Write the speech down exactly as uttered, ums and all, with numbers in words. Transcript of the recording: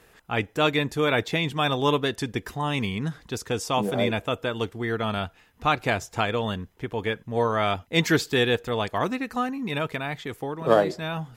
I dug into it. I changed mine a little bit to declining just because softening, yeah, I, I thought that looked weird on a podcast title, and people get more uh, interested if they're like, are they declining? You know, can I actually afford one right. of these now?